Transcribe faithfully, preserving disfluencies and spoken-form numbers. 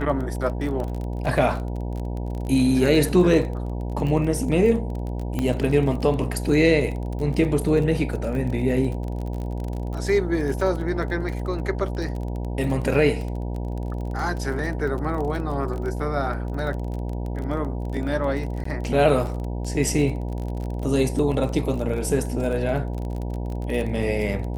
administrativo. Ajá. Y ahí estuve como un mes y medio y aprendí un montón porque estudié, un tiempo estuve en México también, viví ahí. Ah, sí, estabas viviendo acá en México, ¿en qué parte? En Monterrey. Ah, excelente, lo mero bueno, donde está la mera, el mero dinero ahí. Claro, sí, sí. Entonces ahí estuve un ratito cuando regresé a estudiar allá. Eh, me,